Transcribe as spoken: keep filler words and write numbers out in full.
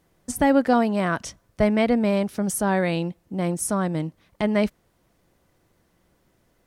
As they were going out, they met a man from Cyrene named Simon, and they